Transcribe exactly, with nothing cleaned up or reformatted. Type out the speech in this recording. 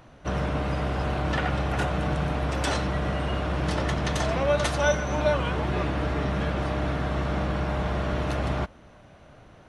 Arabanın sahibi burada mı?